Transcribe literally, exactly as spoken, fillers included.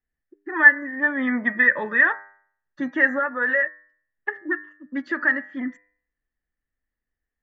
ben izlemeyeyim gibi oluyor. Ki keza böyle birçok hani film